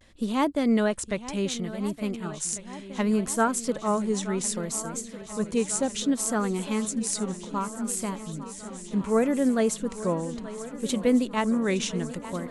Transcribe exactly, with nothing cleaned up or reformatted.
He had then no expectation of anything else, having exhausted all his resources, with the exception of selling a handsome suit of cloth and satin, embroidered and laced with gold, which had been the admiration of the court.